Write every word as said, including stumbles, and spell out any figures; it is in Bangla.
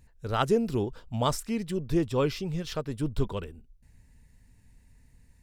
রাজেন্দ্র মাস্কির যুদ্ধে জয় সিংহের সাথে যুদ্ধ করেন।